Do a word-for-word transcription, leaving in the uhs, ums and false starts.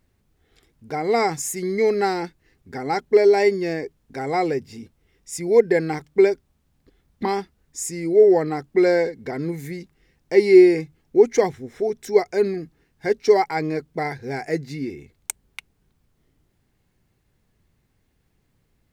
Gala si nyo na galakplẽlae nye gala le dzi si woɖena kple kpã si wowɔna kple ganuvi eye wotsɔa ʋuƒo tua enu hetsɔa aŋekpa hea edzii.